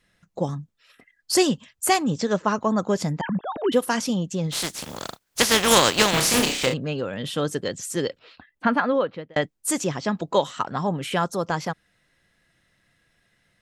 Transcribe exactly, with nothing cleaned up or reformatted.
光。所以在你这个发光的过程当中，我就发现一件事情了，就是如果用心理学里面有人说这个是常常如果觉得自己好像不够好，然后我们需要做到像